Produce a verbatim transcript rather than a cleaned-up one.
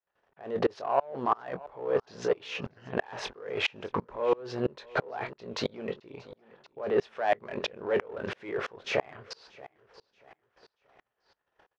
and it is all my poetization and aspiration to compose and to collect into unity what is fragment and riddle and fearful chance.